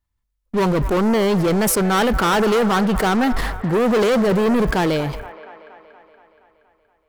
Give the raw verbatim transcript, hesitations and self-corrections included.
உங்க பொண்ணு என்ன சொன்னாலும் காதலே வாங்கிக்காம கூகுளே கதின்னு இருக்காளே.